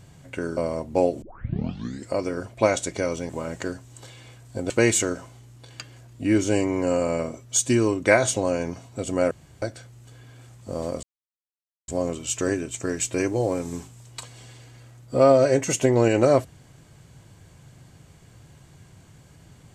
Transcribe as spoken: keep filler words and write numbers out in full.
uh, bolt the other plastic housing wanker, and the spacer using uh, steel gas line as a matter of fact. Uh, as long as it's straight, it's very stable. And uh, interestingly enough,